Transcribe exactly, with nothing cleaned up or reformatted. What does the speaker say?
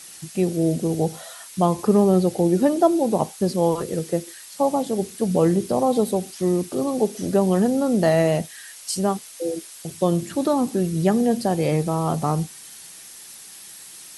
웃기고 그리고 막 그러면서 거기 횡단보도 앞에서 이렇게 서 가지고 좀 멀리 떨어져서 불 끄는 거 구경을 했는데 지나가고 어떤 초등학교 이 학년짜리 애가 난